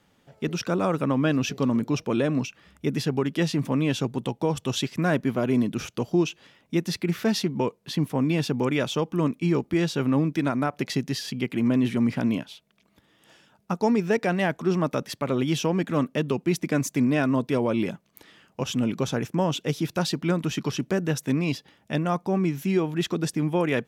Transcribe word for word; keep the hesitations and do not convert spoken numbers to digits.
Για τους καλά οργανωμένους οικονομικούς πολέμους, για τις εμπορικές συμφωνίες όπου το κόστος συχνά επιβαρύνει τους φτωχούς, για τις κρυφές συμφωνίες εμπορίας όπλων οι οποίες ευνοούν την ανάπτυξη της συγκεκριμένης βιομηχανίας. Ακόμη δέκα νέα κρούσματα της παραλλαγής Όμικρον εντοπίστηκαν στη Νέα Νότια Ουαλία. Ο συνολικός αριθμός έχει φτάσει πλέον τους είκοσι πέντε ασθενείς, ενώ ακόμη δύο βρίσκονται στην Βόρεια